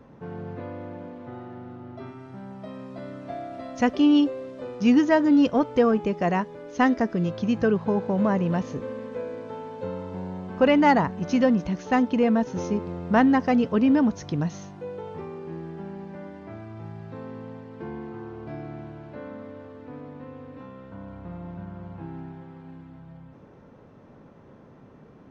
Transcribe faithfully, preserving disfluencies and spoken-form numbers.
先にジグザグに折っておいてから三角に切り取る方法もあります。これなら一度にたくさん切れますし、真ん中に折り目もつきます。